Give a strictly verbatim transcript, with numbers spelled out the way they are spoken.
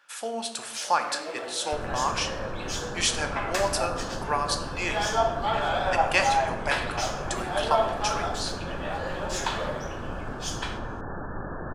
Forced to fight in salt marsh, you should have water and grass near you, and get to your bank to a clump of trees.